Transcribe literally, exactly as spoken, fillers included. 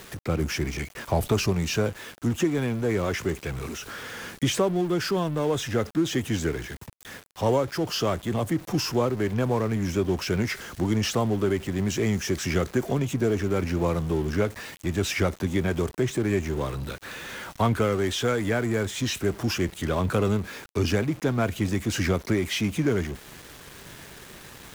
sıcaklıklar yükselecek. Hafta sonu ise ülke genelinde yağış beklemiyoruz. İstanbul'da şu anda hava sıcaklığı sekiz derece. Hava çok sakin, hafif pus var ve nem oranı yüzde doksan üç. Bugün İstanbul'da beklediğimiz en yüksek sıcaklık on iki dereceler civarında olacak. Gece sıcaklığı yine dört beş derece civarında. Ankara'da ise yer yer sis ve pus etkili. Ankara'nın özellikle merkezdeki sıcaklığı eksi iki derece.